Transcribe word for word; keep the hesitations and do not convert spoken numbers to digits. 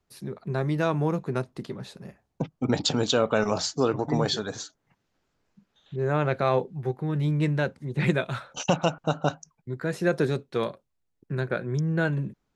すね涙もろくなってきましたね。めちゃめちゃわかります。それ僕も一緒です。で、なんか僕も人間だみたいな。昔だとちょっと、なんかみんな